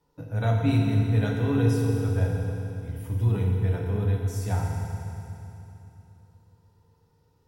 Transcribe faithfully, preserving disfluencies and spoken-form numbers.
Rapì l'imperatore e suo fratello, il futuro imperatore Xian.